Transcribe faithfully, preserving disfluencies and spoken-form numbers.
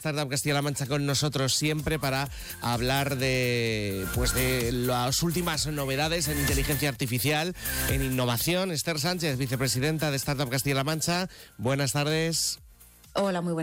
Startup Castilla-La Mancha con nosotros siempre para hablar de pues de las últimas novedades en inteligencia artificial, en innovación. Esther Sánchez, vicepresidenta de Startup Castilla-La Mancha. Buenas tardes. Hola, muy buenas.